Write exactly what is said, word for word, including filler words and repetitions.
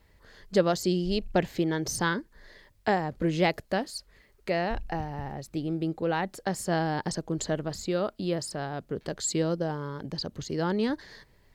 Llavors sigui per finançar eh, projectes que eh, estiguin vinculats a la conservació i a la protecció de, de la Posidònia.